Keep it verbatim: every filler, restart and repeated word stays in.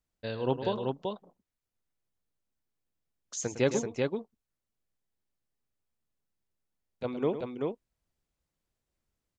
أوروبا. أوروبا. سانتياغو. سانتياغو. كامب نو. كامب نو.